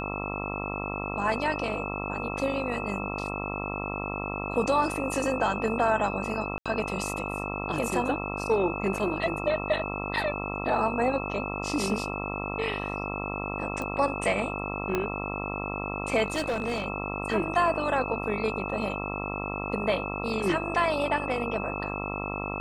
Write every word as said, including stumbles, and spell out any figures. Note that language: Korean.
만약에 많이 틀리면은 고등학생 수준도 안 된다라고 생각하게 될 수도 있어. 아, 괜찮아? 진짜? 어, 괜찮아, 괜찮아. 그럼 한번 해볼게. 음. 자, 첫 번째. 음? 제주도는 삼다도라고 불리기도 해. 근데 이 음. 삼다에 해당되는 게 뭘까?